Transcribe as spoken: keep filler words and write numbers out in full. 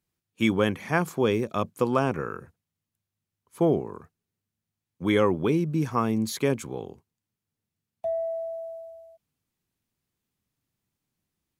He went halfway up the ladder. four. We are way behind schedule.